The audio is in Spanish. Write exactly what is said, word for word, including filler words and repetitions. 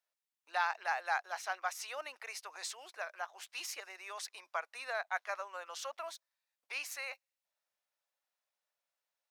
La, la, la, la salvación en Cristo Jesús, la, la justicia de Dios impartida a cada uno de nosotros, dice